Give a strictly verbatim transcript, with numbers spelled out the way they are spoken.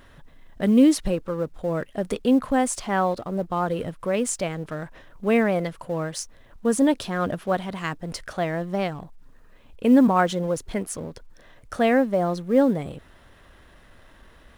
A newspaper report of the inquest held on the body of Grace Danver, wherein, of course, was an account of what had happened to Clara Vale. In the margin was penciled Clara Vale's real name.